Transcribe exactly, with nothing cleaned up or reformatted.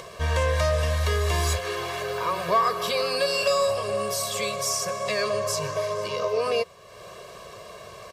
Walking alone, the streets are empty. The only